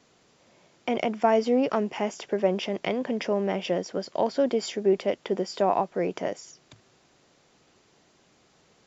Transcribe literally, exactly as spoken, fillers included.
An advisory on pest prevention and control measures was also distributed to the store operators.